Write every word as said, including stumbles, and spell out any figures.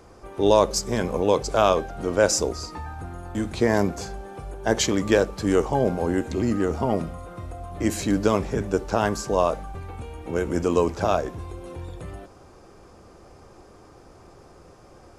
locks in or locks out the vessels. You can't actually get to your home or you leave your home if you don't hit the time slot with, with the low tide.